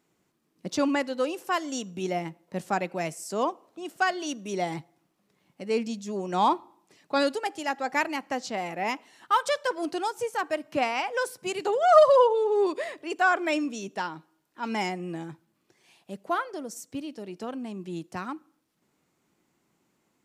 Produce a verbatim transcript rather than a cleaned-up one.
E c'è un metodo infallibile per fare questo, infallibile, ed è il digiuno. Quando tu metti la tua carne a tacere, a un certo punto non si sa perché lo spirito uh, ritorna in vita. Amen. E quando lo spirito ritorna in vita,